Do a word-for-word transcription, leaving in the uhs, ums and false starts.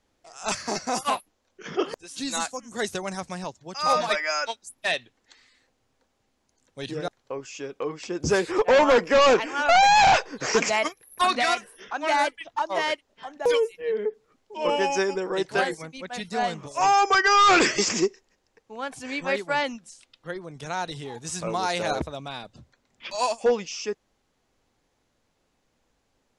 This Jesus not... fucking Christ, that went half my health. What just Oh my god. I'm almost dead. Wait, yeah. Oh shit, oh shit, Zane. Oh my god! I'm dead. I'm dead. I'm dead. I'm dead. I'm dead. Okay, Zane, they're right there. What you doing, boy? Oh my god! Who wants to meet my friends? Great one, get out of here. This is my half of the map. Oh, holy shit.